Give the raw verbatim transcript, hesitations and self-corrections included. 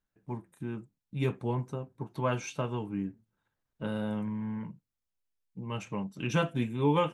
porque, e aponta, porque tu vais gostar de ouvir. Ahm, mas pronto, eu já te digo, eu agora